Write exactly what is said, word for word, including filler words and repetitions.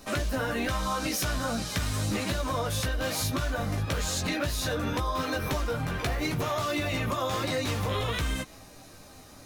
به دریا میزنم میگم عاشقش منم عشقی بشه مال خودم ای وای ای وای ای وای